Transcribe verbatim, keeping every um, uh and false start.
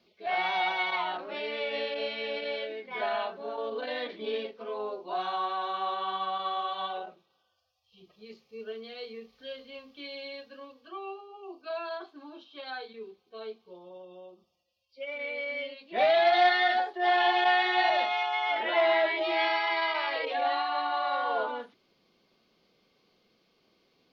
Келиця булижні кругом. Чекісти роняють слезинки, друг друга смущають тайком. Чекісти